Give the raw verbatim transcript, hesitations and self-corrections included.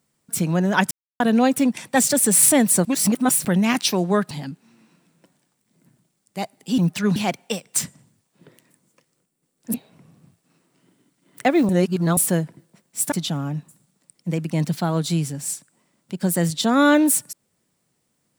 When I talk about anointing, that's just a sense of it must supernatural work to him. That he through had it. Everyone they give notes to start to John, and they began to follow Jesus. Because as John's